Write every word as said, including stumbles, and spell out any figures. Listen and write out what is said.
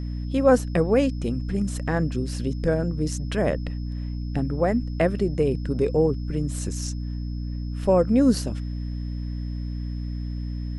He was awaiting Prince Andrew's return with dread, and went every day to the old prince's for news of